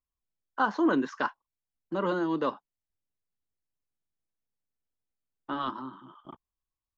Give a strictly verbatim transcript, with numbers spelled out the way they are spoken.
あ、そうなんですか。なるほど、なるほど。ああ、